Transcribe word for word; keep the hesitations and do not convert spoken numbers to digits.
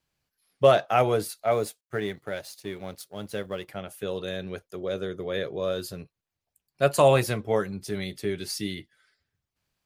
But I was I was pretty impressed too once once everybody kind of filled in with the weather the way it was, and that's always important to me too, to see